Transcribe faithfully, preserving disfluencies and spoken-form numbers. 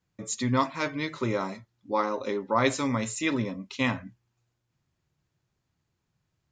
Rhizoids do not have nuclei, while a rhizomycelium can.